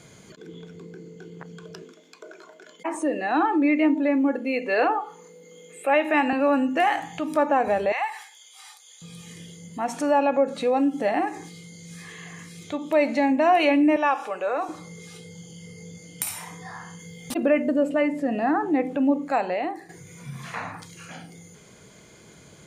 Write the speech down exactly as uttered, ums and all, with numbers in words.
ಗ್ಯಾಸನ್ನ medium flame ಹಿಡ್ದಿದ್ದು fry ಪ್ಯಾನ್ಗೆ ಒಂತೆ ತುಪ್ಪ ತಗಲೆ ಮಸ್ತ್ ದಾಲ ಬಡ್ಚಿ ಒಂತೆ ತುಪ್ಪ ಇಜ್ಜಂಡ ಎಣ್ಣೆಲ್ಲ ಹಾಕೊಂಡು ಬ್ರೆಡ್ದ ಸ್ಲೈಸನ್ನ ನೆಟ್ಟು ಮುರ್ಕಾಲೆ